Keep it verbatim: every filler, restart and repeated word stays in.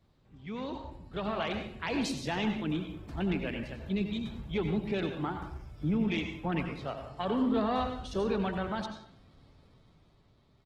यो ग्रहलाई ice giant पनि भन्ने गरिन्छ किनकि यो मुख्य रूपमा हिउँले बनेको छ। अरुण ग्रह सौर्यमण्डलमा